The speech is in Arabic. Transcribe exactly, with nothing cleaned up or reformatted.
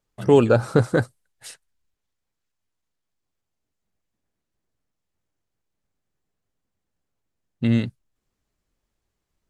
رول ده. امم